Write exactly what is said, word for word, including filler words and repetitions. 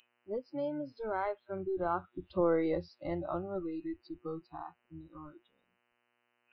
This name is derived from Budak Victorius and unrelated to Botak in origin.